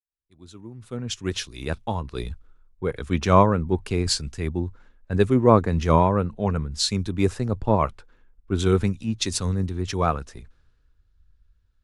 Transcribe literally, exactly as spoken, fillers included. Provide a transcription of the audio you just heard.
It was a room furnished richly yet oddly, where every jar and bookcase and table, and every rug and jar and ornament seemed to be a thing apart, preserving each its own individuality.